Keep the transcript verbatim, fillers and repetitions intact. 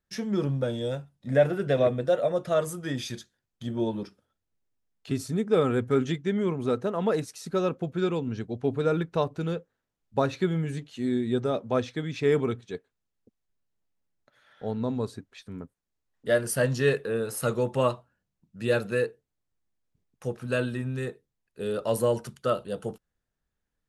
düşünmüyorum ben ya. İleride de devam eder ama tarzı değişir gibi olur. Kesinlikle ben rap ölecek demiyorum zaten ama eskisi kadar popüler olmayacak. O popülerlik tahtını başka bir müzik e, ya da başka bir şeye bırakacak. Ondan bahsetmiştim ben. Yani sence e, Sagopa bir yerde popülerliğini e, azaltıp da ya